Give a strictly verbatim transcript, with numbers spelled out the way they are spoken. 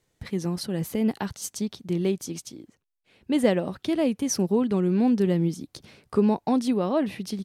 présent sur la scène artistique des late sixties. Mais alors, quel a été son rôle dans le monde de la musique ? Comment Andy Warhol fut-il